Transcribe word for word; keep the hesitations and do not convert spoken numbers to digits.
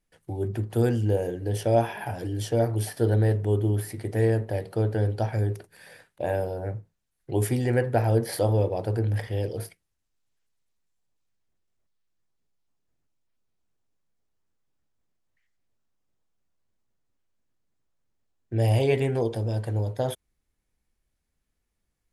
والدكتور اللي اللي شرح اللي شرح جثته ده مات برضه، والسكرتيرة بتاعت كارتر انتحرت. آه وفي اللي مات بحوادث أغرب، أعتقد من الخيال أصلا. ما هي دي النقطة بقى، كان وقتها